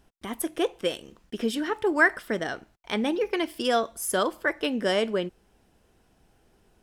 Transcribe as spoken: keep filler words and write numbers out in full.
that's a good thing because you have to work for them. And then you're going to feel so freaking good when